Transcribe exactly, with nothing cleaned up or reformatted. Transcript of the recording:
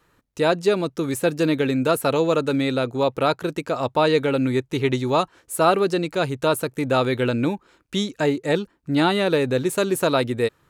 ತ್ಯಾಜ್ಯ ಮತ್ತು ವಿಸರ್ಜನೆಗಳಿಂದ ಸರೋವರದ ಮೇಲಾಗುವ ಪ್ರಾಕೃತಿಕ ಅಪಾಯಗಳನ್ನು ಎತ್ತಿಹಿಡಿಯುವ ಸಾರ್ವಜನಿಕ ಹಿತಾಸಕ್ತಿ ದಾವೆಗಳನ್ನು ಪಿಐಎಲ್ ನ್ಯಾಯಾಲಯದಲ್ಲಿ ಸಲ್ಲಿಸಲಾಗಿದೆ.